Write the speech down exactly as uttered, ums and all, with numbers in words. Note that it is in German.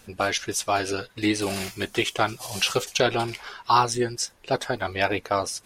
beispielsweise Lesungen mit Dichtern und Schriftstellern Asiens, Lateinamerikas